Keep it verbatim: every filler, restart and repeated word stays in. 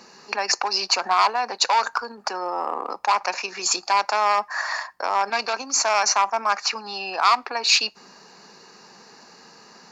expozițională, deci oricând uh, poate fi vizitată. Uh, noi dorim să, să avem acțiuni ample și